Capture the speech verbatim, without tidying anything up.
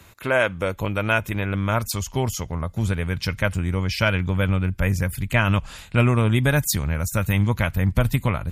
club condannati nel marzo scorso con l'accusa di aver cercato di rovesciare il governo del paese africano. La loro liberazione era stata invocata in particolare